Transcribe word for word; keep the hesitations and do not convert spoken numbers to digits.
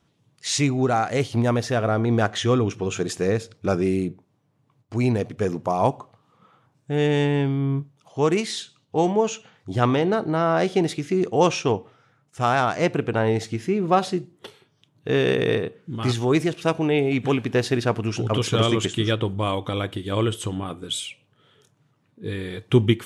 Σίγουρα έχει μια μεσαία γραμμή με αξιόλογους ποδοσφαιριστές, δηλαδή που είναι επίπεδου ΠΑΟΚ, ε, χωρίς όμως για μένα να έχει ενισχυθεί όσο θα έπρεπε να ενισχυθεί βάσει ε, της βοήθειας που θα έχουν οι υπόλοιποι τέσσερις από τους προσθήκες. Ούτως ή άλλως και για τον ΠΑΟΚ αλλά και για όλες τις ομάδες ε, too big